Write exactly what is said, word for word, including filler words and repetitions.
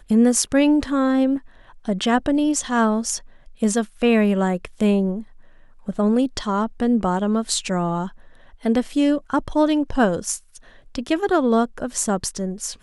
In the springtime, a Japanese house is a fairy-like thing, with only top and bottom of straw and a few upholding posts to give it a look of substance.